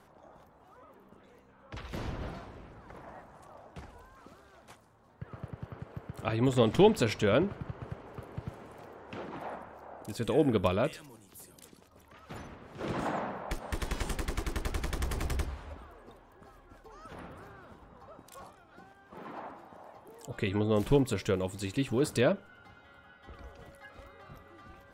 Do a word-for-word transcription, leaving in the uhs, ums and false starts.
Ah, ich muss noch einen Turm zerstören. Jetzt wird da oben geballert. Okay, ich muss noch einen Turm zerstören offensichtlich. Wo ist der?